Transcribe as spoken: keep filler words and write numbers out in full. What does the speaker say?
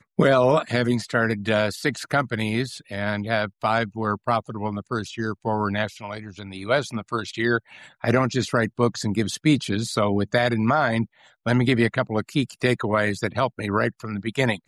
Well, having started uh, six companies and have five were profitable in the first year, four were national leaders in the U S in the first year, I don't just write books and give speeches. So with that in mind, let me give you a couple of key takeaways that helped me right from the beginning.